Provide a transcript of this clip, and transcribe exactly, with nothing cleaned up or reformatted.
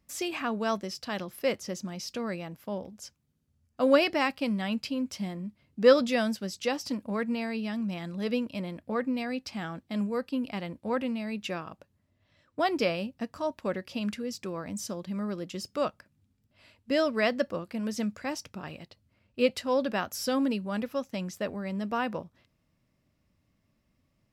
See how well this title fits as my story unfolds. Away back in nineteen ten, Bill Jones was just an ordinary young man living in an ordinary town and working at an ordinary job. One day, a colporteur came to his door and sold him a religious book. Bill read the book and was impressed by it. It told about so many wonderful things that were in the Bible.